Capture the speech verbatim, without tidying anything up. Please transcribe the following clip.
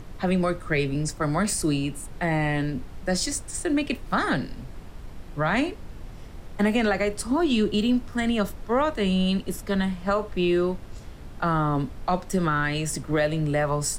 having more cravings for more sweets, and that just doesn't make it fun, right? And again, like I told you, eating plenty of protein is gonna help you um, optimize ghrelin levels